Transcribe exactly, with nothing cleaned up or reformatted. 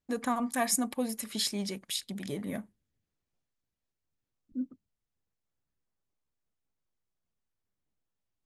de tam tersine pozitif işleyecekmiş gibi geliyor.